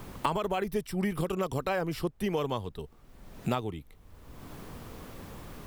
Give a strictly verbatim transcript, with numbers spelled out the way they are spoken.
আমার বাড়িতে চুরির ঘটনা ঘটায় আমি সত্যিই মর্মাহত। নাগরিক।